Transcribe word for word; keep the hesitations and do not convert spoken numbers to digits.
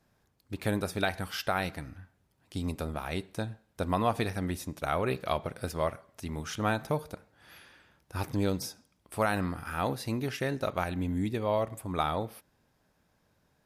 Wir können das vielleicht noch steigern. Gingen dann weiter. Der Mann war vielleicht ein bisschen traurig, aber es war die Muschel meiner Tochter. Da hatten wir uns vor einem Haus hingestellt, weil wir müde waren vom Lauf.